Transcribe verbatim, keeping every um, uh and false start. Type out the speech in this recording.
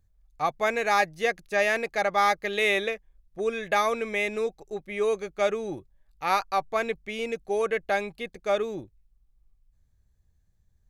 अपन राज्यक चयन करबाक लेल पुल डाउन मेनूक उपयोग करू आ अपन पिन कोड टङ्कित करू।